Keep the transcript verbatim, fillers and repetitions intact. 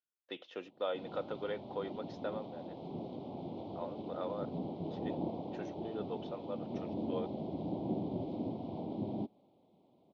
yaştaki çocukla aynı kategoriye koymak istemem yani. Ama, ama iki bin çocukluğuyla doksanların çocukluğu